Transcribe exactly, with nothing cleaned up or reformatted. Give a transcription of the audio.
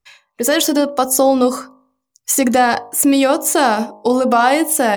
Представляешь, что этот подсолнух всегда смеется, улыбается